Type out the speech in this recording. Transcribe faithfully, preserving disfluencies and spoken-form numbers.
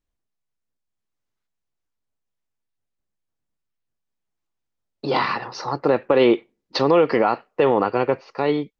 いやー、でもそうなったらやっぱり、超能力があってもなかなか使い